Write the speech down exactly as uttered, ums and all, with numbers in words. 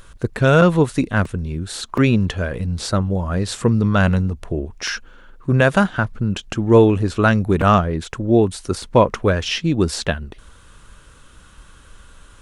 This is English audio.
The curve of the avenue screened her in some wise from the man in the porch, who never happened to roll his languid eyes towards the spot where she was standing.